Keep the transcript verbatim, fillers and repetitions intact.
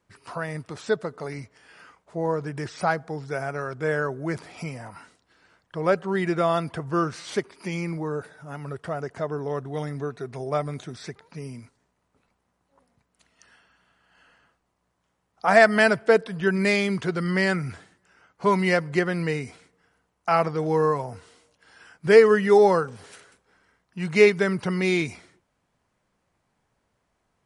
praying specifically for the disciples that are there with him. So let's read it on to verse sixteen, where I'm going to try to cover, Lord willing, verses eleven through sixteen. I have manifested your name to the men whom you have given me out of the world. They were yours. You gave them to me.